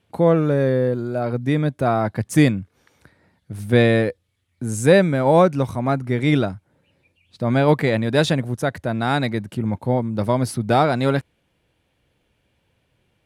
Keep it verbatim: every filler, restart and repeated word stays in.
כל להרדים את הקצין. וזה מאוד לוחמת גרילה. שאתה אומר, אוקיי, אני יודע שאני קבוצה קטנה, נגד כאילו מקום, דבר מסודר, אני הולך